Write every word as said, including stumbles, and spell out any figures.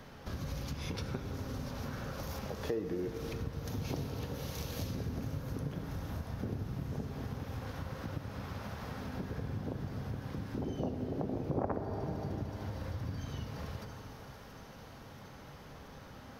Okay, dude.